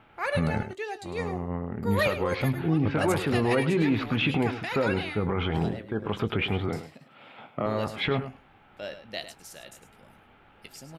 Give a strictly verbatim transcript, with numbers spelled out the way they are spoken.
I didn't have to do that to you. Не согласен. Несогласие вы выводили исключительно из социальных соображений. Я просто точно знаю. А, все?